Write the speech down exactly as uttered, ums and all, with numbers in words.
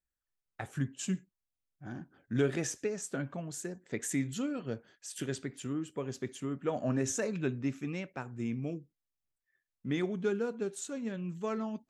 elle fluctue. Hein? Le respect, c'est un concept. Fait que c'est dur si tu es respectueux, c'est pas respectueux. Puis là, on, on essaie de le définir par des mots. Mais au-delà de ça, il y a une volonté